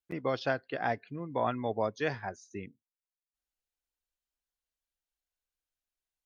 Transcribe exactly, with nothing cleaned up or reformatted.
میباشد که اکنون با آن مواجه هستیم.